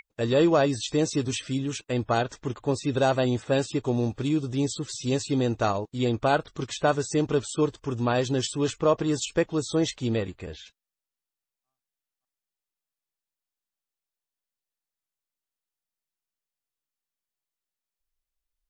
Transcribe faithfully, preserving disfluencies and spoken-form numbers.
alheio à existência dos filhos, em parte porque considerava a infância como um período de insuficiência mental, e em parte porque estava sempre absorto por demais nas suas próprias especulações quiméricas.